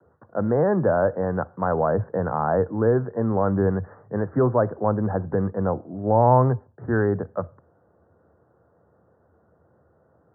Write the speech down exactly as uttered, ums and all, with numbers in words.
Amanda and my wife and I live in London, and it feels like London has been in a long period of